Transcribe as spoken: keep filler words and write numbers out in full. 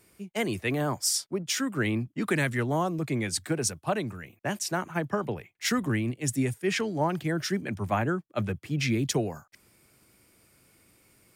anything else. With TruGreen, you can have your lawn looking as good as a putting green. That's not hyperbole. TruGreen is the official lawn care treatment provider of the P G A Tour.